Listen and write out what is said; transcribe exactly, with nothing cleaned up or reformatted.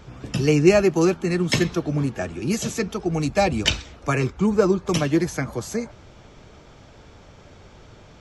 la idea de poder tener un centro comunitario. Y ese centro comunitario para el Club de Adultos Mayores San José